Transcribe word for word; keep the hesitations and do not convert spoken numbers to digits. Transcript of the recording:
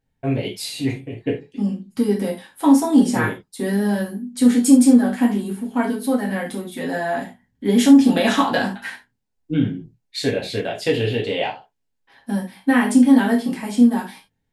没趣。嗯，对对对，放松一下，对。觉得就是静静地看着一幅画儿，就坐在那儿，就觉得人生挺美好的。嗯，是的是的，确实是这样。嗯，那今天聊得挺开心的。